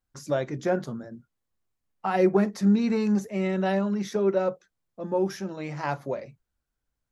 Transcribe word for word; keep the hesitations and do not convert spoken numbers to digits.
like a gentleman. I went to meetings and I only showed up emotionally halfway.